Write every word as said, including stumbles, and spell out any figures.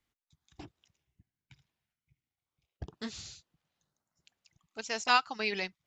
Pues ya estaba comible.